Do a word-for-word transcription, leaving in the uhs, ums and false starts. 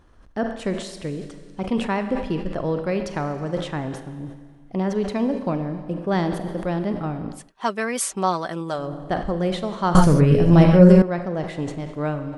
Up Church Street, I contrived to peep at the old gray tower where the chimes hung, and as we turned the corner, a glance at the Brandon Arms. How very small and low that palatial hostelry of my earlier recollections had grown.